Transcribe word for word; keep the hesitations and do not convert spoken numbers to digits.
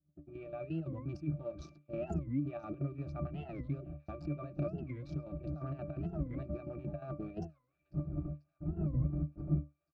Y la vida con mis hijos eh, hace y haberlo vivido de esa manera, haber sido, haber sido capaz de transmitir eso de esta manera tan emocionante y tan bonita, pues